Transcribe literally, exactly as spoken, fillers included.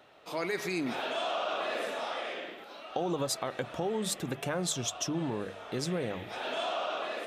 All of us are opposed to the cancer's tumor, Israel.